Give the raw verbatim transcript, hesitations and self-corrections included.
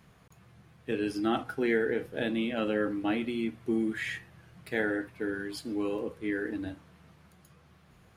It is not clear if any other Mighty Boosh characters will appear in it.